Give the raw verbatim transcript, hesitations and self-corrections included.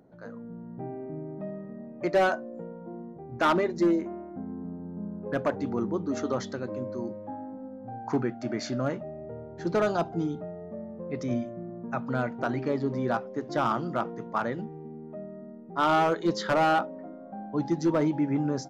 এটা দামের যে ব্যাপারটি বলবো, দুইশো দশ টাকা কিন্তু খুব একটি বেশি নয়। সুতরাং আপনি এটি আপনার তালিকায় যদি রাখতে চান রাখতে পারেন। আর এছাড়া ঐতিহ্যবাহী বিভিন্ন